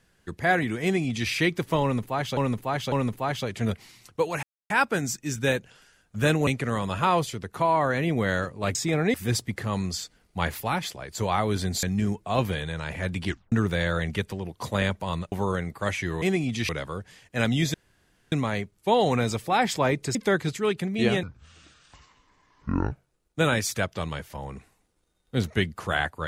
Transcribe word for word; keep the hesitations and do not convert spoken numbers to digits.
your pattern, you do anything, you just shake the phone and the flashlight, and the flashlight, and the flashlight turns on. But what happens is that then when walking around the house or the car or anywhere, like see underneath, this becomes my flashlight. So I was in a new oven and I had to get under there and get the little clamp on the over and crush you or anything, you just whatever. And I'm using my phone as a flashlight to sit there because it's really convenient. Yeah. Yeah. Then I stepped on my phone. There's a big crack right